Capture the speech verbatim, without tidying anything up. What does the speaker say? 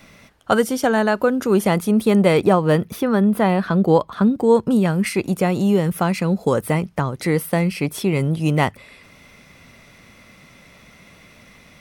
好的，接下来来关注一下今天的要闻新闻。在韩国，韩国密阳市一家医院发生火灾，导致三十七人遇难。